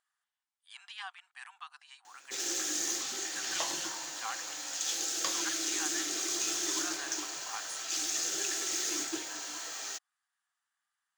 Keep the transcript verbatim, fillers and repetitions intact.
இந்தியாவின் பெரும்பகுதியை ஒருங்கிணைத்து